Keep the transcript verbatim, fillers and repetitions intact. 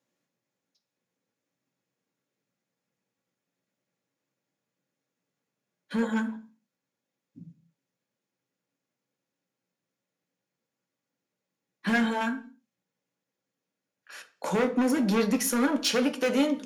Hı hı. Hı hı. Korkmaz'a girdik sanırım. Çelik dediğin